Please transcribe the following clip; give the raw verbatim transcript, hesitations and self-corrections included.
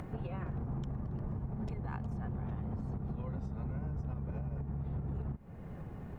Yeah. Look at that sunrise. Florida sunrise, not bad.